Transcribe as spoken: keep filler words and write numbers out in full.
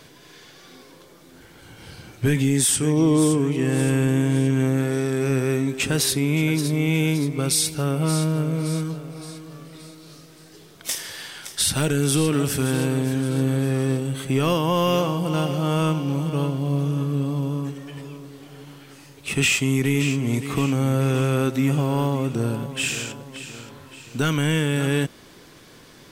بگی سوی کسی بستم سر زلف خیالم را که شیرین می کند یادش دم